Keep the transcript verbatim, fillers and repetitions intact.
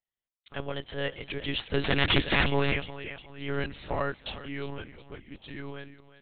I wanted to introduce the Zenergy family. You're in Fart, you and what you do, and